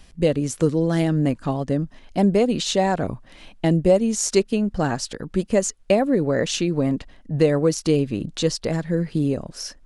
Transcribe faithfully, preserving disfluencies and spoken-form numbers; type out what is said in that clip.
Betty's little lamb, they called him, and Betty's shadow, and Betty's sticking plaster, because everywhere she went there was Davy just at her heels.